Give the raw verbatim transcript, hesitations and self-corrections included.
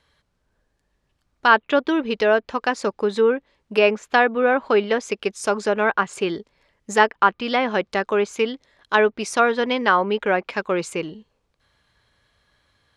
পাত্ৰটোৰ ভিতৰত থকা চকুযোৰ গেংষ্টাৰবোৰৰ শল্যচিকিৎসকজনৰ আছিল, যাক আটিলাই হত্যা কৰিছিল আৰু পিছৰজনে নাওমিক ৰক্ষা কৰিছিল।